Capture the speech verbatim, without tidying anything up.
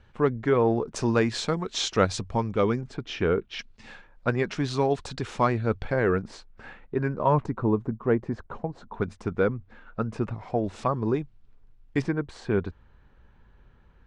for a girl to lay so much stress upon going to church, and yet resolve to defy her parents in an article of the greatest consequence to them and to the whole family, is an absurdity.